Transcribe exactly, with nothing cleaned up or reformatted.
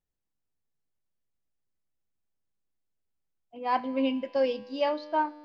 यार हिंट तो एक ही है उसका।